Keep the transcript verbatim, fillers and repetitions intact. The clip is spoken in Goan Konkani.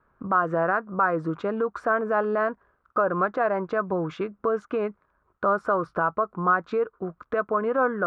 बाजारांत बायजूचें लुकसाण जाल्ल्यान कर्मचाऱ्यांचे भौशीक बसकेंत तो संस्थापक माचयेर उक्तेपणीं रडलो.